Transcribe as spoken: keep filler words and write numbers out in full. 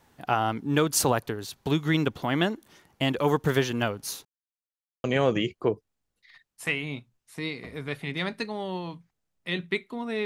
um, node selectors, blue-green deployment, and over-provisioned nodes. Sonido disco. Sí, sí, definitivamente como el pick como de